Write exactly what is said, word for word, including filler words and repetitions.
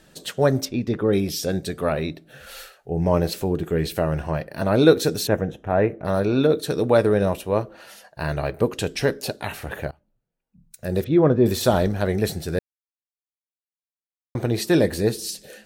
twenty degrees centigrade or minus four degrees Fahrenheit. And I looked at the severance pay and I looked at the weather in Ottawa and I booked a trip to Africa. And if you want to do the same, having listened to this, the company still exists.